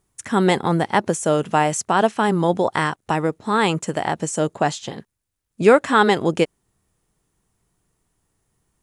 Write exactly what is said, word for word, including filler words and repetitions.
Comment on the episode via Spotify mobile app by replying to the episode question. Your comment will get